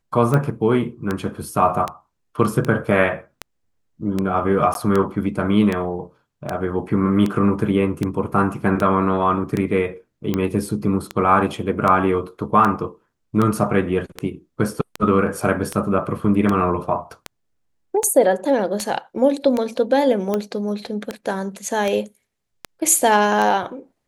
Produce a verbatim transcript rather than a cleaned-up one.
cosa che poi non c'è più stata, forse perché mh, avevo- assumevo più vitamine o eh, avevo più micronutrienti importanti che andavano a nutrire i miei tessuti muscolari, cerebrali o tutto quanto. Non saprei dirti, questo dovre- sarebbe stato da approfondire, ma non l'ho fatto. Questa in realtà è una cosa molto molto bella e molto molto importante, sai? Questa